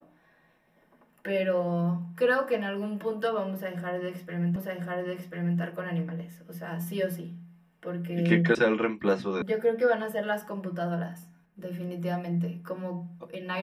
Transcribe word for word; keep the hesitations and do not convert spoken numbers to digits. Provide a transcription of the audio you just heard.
pero creo que en algún punto vamos a dejar de experimentar, a dejar de experimentar con animales, o sea, sí o sí, porque... ¿Y qué crees sea el reemplazo de...? Yo creo que van a ser las computadoras, definitivamente, como en